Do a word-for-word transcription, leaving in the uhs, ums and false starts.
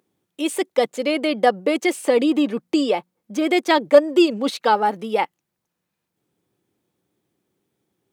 इस कचरे दे डब्बे च सड़ी दी रुट्टी ऐ जेह्‌दे चा गंदी मुश्क आवा 'रदी ऐ।